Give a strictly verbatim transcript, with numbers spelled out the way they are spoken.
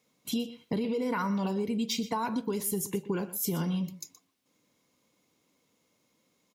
ti riveleranno la veridicità di queste speculazioni.